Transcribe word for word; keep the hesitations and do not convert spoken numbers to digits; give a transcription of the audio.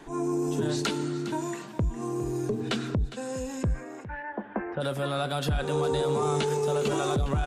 Tell her feeling like I'm trapped in my damn mind. Tell her feeling like I'm rapping.